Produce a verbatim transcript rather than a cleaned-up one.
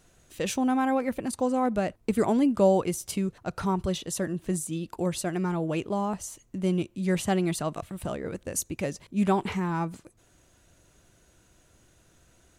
beneficial no matter what your fitness goals are. But if your only goal is to accomplish a certain physique or a certain amount of weight loss, then you're setting yourself up for failure with this, because you don't have